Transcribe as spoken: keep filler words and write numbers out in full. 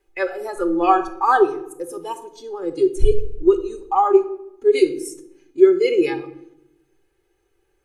and it has a large audience. And so that's what you want to do. Take what you've already produced, your video,